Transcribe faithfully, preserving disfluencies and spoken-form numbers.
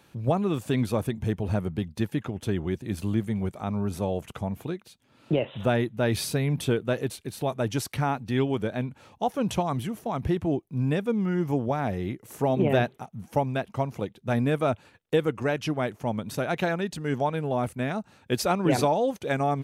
One of the things I think people have a big difficulty with is living with unresolved conflict. Yes. They they seem to, they, it's it's like they just can't deal with it. And oftentimes you'll find people never move away from yeah. that uh, from that conflict. They never ever graduate from it and say, okay, I need to move on in life now. It's unresolved yeah. and I'm